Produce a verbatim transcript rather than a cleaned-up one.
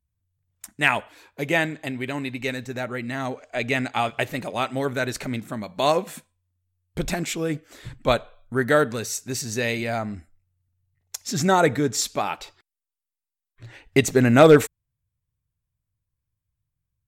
Now, again, and we don't need to get into that right now. Again, uh, I think a lot more of that is coming from above, potentially. But regardless, this is a um, this is not a good spot. It's been another